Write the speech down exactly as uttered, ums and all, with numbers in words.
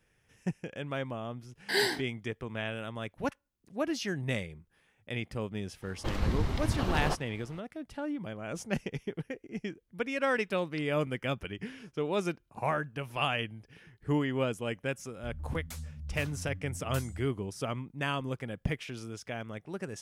And my mom's being diplomatic. And I'm like, what? What is your name? And he told me his first name. I go, what's your last name? He goes, I'm not going to tell you my last name. But he had already told me he owned the company. So it wasn't hard to find who he was. Like, that's a quick ten seconds on Google. So I'm now I'm looking at pictures of this guy. I'm like, look at this